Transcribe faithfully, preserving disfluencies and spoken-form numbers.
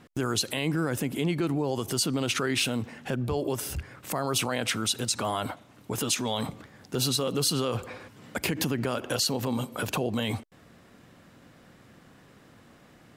There is anger. I think any goodwill that this administration had built with farmers and ranchers, it's gone with this ruling. This is a, this is a, a kick to the gut, as some of them have told me.